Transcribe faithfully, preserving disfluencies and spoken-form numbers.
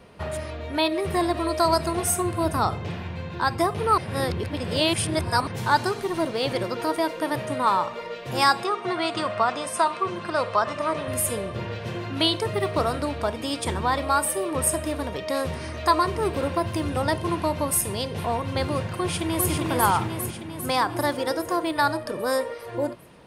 ಮೆನ್ನಿದಲ್ಲವನು ಅವತನು ಸಂಬೋಧ අධ්‍යාපන විද්‍යාශන නම් අදපිරවරුවේ විරෝධතාවයක් පැවැත්වුණා. ඒ අධ්‍යාපන වේදී උපාධිය සම්පූර්ණ කළ උපාධිධාරීන් විසින් මීට පෙර පොරොන්දු පරිදි ජනවාරි මාසයේ මුල් සතිය වන විට තමන්ට ගුරුපත්වීම් නොලැබුණු බව පවසමින් ඔවුන් මෙම උද්ඝෝෂණය සිදු කළා. මේ අතර විරෝධතාවයෙන් අනතුරුව